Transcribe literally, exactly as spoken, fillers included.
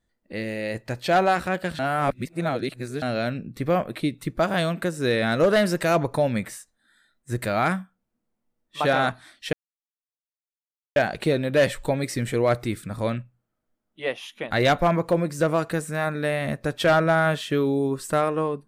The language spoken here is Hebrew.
תצ'אלה אחר כך ביסטי להוליך כזה טיפה רעיון כזה, אני לא יודע אם זה קרה בקומיקס. זה קרה? מה קרה? כן, אני יודע, יש קומיקסים של What If, נכון? יש, כן. היה פעם בקומיקס דבר כזה על תצ'אלה שהוא סטארלורד?